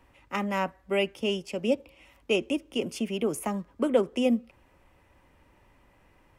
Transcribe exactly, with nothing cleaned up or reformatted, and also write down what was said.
Anna Brekey cho biết, để tiết kiệm chi phí đổ xăng, bước đầu tiên